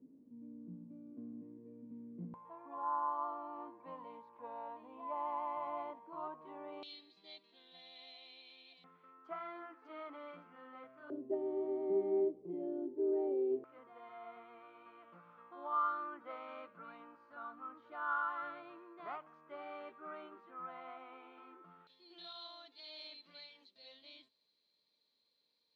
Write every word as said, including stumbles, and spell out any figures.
Around Billy's curly head, good dreams they play. Tent in his little bed till break of day. One day brings sunshine, next day brings rain. No day brings Billy's